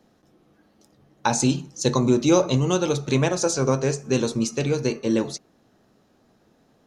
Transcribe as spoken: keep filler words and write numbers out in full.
Así, se convirtió en uno de los primeros sacerdotes de los misterios de Eleusis.